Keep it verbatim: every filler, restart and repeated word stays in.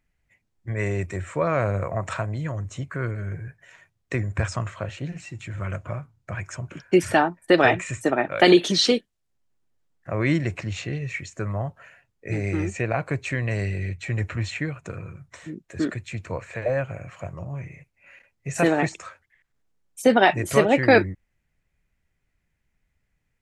Mais des fois, euh, entre amis, on dit que tu es une personne fragile si tu vas là-bas, par exemple. C'est ça, c'est Ça vrai, c'est existe. vrai. T'as les clichés. Ah oui, les clichés, justement. Et Mhm. c'est là que tu n'es, tu n'es plus sûr de, de ce Mhm. que tu dois faire, euh, vraiment. Et, et ça C'est vrai. frustre. C'est vrai. Et C'est toi, vrai que tu,